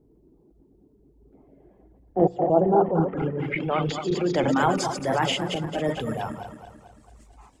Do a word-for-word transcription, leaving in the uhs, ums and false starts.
Es forma omplint filons hidrotermals de baixa temperatura.